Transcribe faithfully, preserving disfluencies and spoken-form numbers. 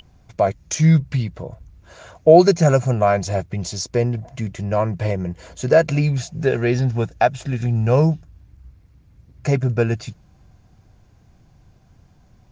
by two people. All the telephone lines have been suspended due to non-payment. So that leaves the residents with absolutely no capability